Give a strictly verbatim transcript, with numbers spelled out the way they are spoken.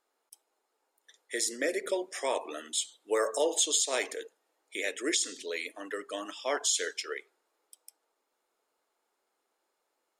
His medical problems were also cited; he had recently undergone heart surgery.